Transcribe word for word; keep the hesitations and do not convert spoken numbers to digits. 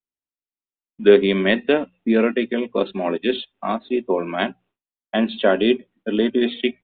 There he met the theoretical cosmologist R. C. Tolman and studied relativistic